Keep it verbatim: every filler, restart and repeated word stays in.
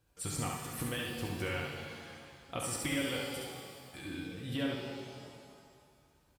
så snabbt. För mig tog det... Alltså spelet... Hjälp...